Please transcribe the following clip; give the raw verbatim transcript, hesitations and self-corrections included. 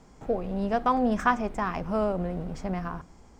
โหอย่างนี้ก็ต้องมีค่าใช้จ่ายเพิ่มอะไรอย่างนี้ใช่ไหมคะ